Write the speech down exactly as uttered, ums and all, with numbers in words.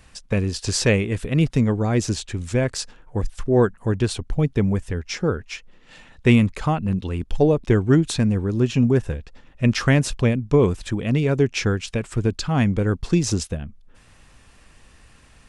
That is to say, if anything arises to vex or thwart or disappoint them with their church, they incontinently pull up their roots and their religion with it, and transplant both to any other church that for the time better pleases them.